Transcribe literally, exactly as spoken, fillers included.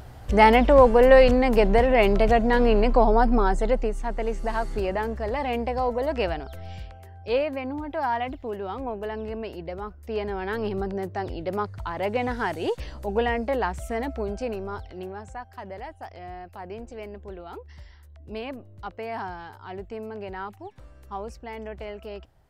දැනට ඔයගොල්ලෝ ඉන්න ගෙදර රෙන්ට් එකට නම් ඉන්නේ කොහොමත් මාසෙට තිස් හතලිස් දහයක් වියදම් කරලා රෙන්ට් එක ඔයගොල්ලෝ ගෙවනවා. ඒ වෙනුවට ඔයාලට පුළුවන් ඔයගලන්ගේම ඉඩමක් තියෙනවා නම් එහෙමත් නැත්නම් ඉඩමක් අරගෙන හරි ඔයගලන්ට ලස්සන පුංචි නිවසක් හදලා පදිංචි වෙන්න පුළුවන්. මේ අපේ අලුතින්ම ගෙනාපු house plan dot l k